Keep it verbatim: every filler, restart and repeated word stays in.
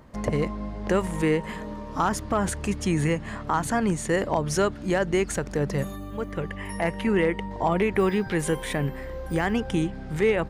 थे तब वे आसपास की चीज़ें आसानी से ऑब्जर्व या देख सकते थे। Number third, accurate auditory perception, यानी कि वे